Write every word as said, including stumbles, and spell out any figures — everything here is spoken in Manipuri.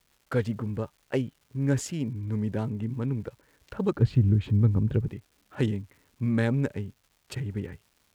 ꯀꯔꯤꯒꯨꯝꯕ ꯑꯩ ꯉꯁꯤ ꯅꯨꯃꯤꯗꯥꯡꯒꯤ ꯃꯅꯨꯡꯗ ꯊꯕꯛ ꯑꯁꯤ ꯂꯣꯏꯁꯤꯟꯕ ꯉꯝꯗ꯭ꯔꯕꯗꯤ ꯍꯌꯦꯡ ꯃꯦꯝꯅ ꯑꯩ ꯆꯩꯕ ꯌꯥꯏ꯫